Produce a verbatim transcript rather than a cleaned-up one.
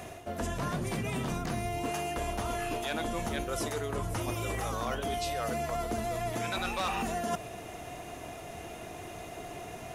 எனக்கும் என் ரசிகர்களுக்கும் மற்றவர்களை வாழ வச்சு அடக்கு பார்க்கணும். என்ன நண்பா?